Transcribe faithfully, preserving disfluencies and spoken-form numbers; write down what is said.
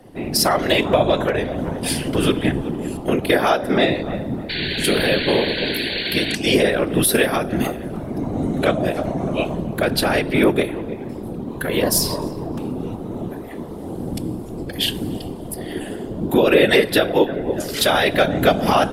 सामने एक बाबा खड़े हैं, बुजुर्ग हैं, उनके हाथ में जो है वो केतली है और दूसरे हाथ में कप है। का चाय पियोगे? का यस। गोरे ने जब वो चाय का कप हाथ